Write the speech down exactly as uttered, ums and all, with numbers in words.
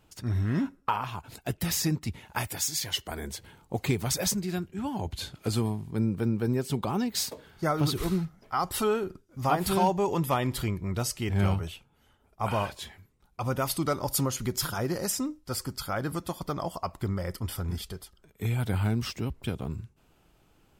Mhm. Aha, das sind die, ah, das ist ja spannend. Okay, was essen die dann überhaupt? Also wenn wenn wenn jetzt so gar nichts? Ja, was irgend Apfel, Weintraube Apfel? Und Wein trinken, das geht, ja. glaube ich. Aber Ach. aber darfst du dann auch zum Beispiel Getreide essen? Das Getreide wird doch dann auch abgemäht und vernichtet. Ja, der Halm stirbt ja dann.